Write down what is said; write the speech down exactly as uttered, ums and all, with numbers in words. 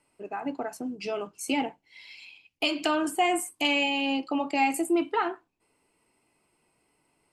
verdad, de corazón, yo no quisiera. Entonces, eh, como que ese es mi plan.